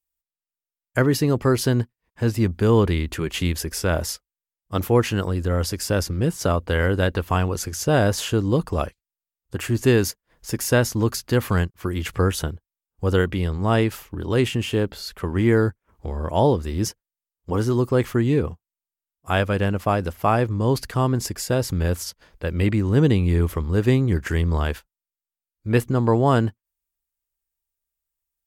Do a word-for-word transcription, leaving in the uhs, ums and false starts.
Every single person has the ability to achieve success. Unfortunately, there are success myths out there that define what success should look like. The truth is, success looks different for each person. Whether it be in life, relationships, career, or all of these, what does it look like for you? I have identified the five most common success myths that may be limiting you from living your dream life. Myth number one,